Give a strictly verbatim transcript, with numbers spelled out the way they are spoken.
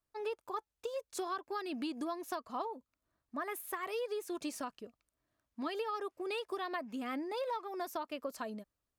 सङ्गीत कति चर्को अनि विध्वंसक हौ। मलाई साह्रै रिस उठिसक्यो। मैले अरू कुनै कुरामा ध्यान नै लगाउन सकेको छैन।